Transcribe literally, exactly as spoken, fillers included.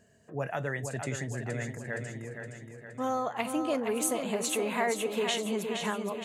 what other institutions what other are doing compared to you? Well, I think in recent history, higher education has become